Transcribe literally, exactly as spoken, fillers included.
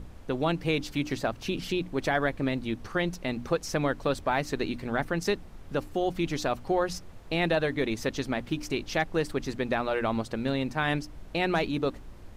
the one-page Future Self cheat sheet, which I recommend you print and put somewhere close by so that you can reference it, the full Future Self course, and other goodies such as my Peak State checklist, which has been downloaded almost a million times, and my ebook